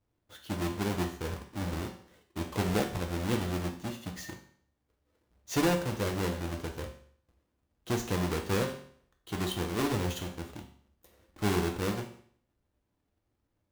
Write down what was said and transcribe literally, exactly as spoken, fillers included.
ce qu'il devait faire ou non, et comment parvenir aux objectifs fixés. C'est là qu'intervient le médiateur. Qu'est-ce qu'un médiateur? Quel est son rôle dans la gestion de conflit? Pour y répondre,